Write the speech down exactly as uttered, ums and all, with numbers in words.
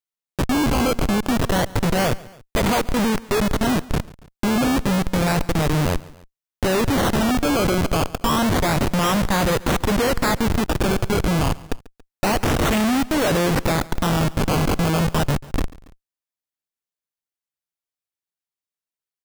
Use all the tools that today that help produce good content, even in interactive language. Go to sunny living dot com slash mom habits to get a copy to subscribe to inbox. That's training for others dot com slash mom habits.